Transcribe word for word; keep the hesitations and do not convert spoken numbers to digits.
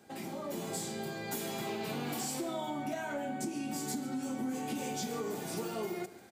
Stone guarantees to lubricate your throat.